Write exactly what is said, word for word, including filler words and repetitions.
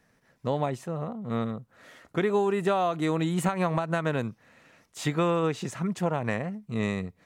너무 맛있어. 어. 그리고 우리 저기 오늘 이상형 만나면은 지그시 삼 초라네. 예.